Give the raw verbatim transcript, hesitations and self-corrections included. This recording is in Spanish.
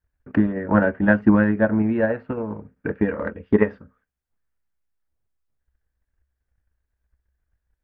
Que, bueno, al final si voy a dedicar mi vida a eso, prefiero elegir eso.